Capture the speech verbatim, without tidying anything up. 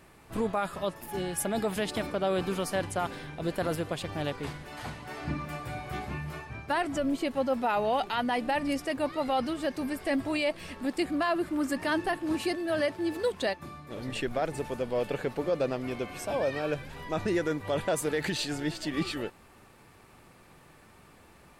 W próbach od samego września wkładały dużo serca, aby teraz wypaść jak najlepiej. Bardzo mi się podobało, a najbardziej z tego powodu, że tu występuje w tych małych muzykantach mój siedmioletni wnuczek. No, mi się bardzo podobało, trochę pogoda nam nie dopisała, no ale mamy jeden parasol, jakoś się zmieściliśmy.